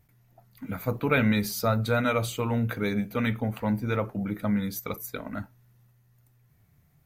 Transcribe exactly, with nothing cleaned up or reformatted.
La fattura emessa genera solo un credito nei confronti della pubblica amministrazione.